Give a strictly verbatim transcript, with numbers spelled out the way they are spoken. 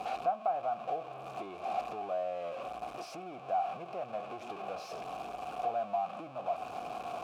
Tämän päivän oppi tulee siitä, miten me pystyttäisiin olemaan innovatiivisia.